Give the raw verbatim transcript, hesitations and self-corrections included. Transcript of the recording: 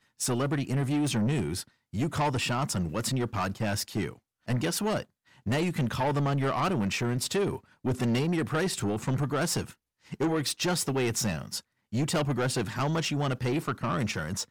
Celebrity interviews or news, you call the shots on what's in your podcast queue. And guess what? Now you can call them on your auto insurance too with the Name Your Price tool from Progressive. It works just the way it sounds. You tell Progressive how much you want to pay for car insurance,